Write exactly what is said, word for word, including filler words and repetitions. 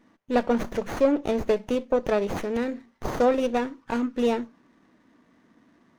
La construcción es de tipo tradicional, sólida, amplia,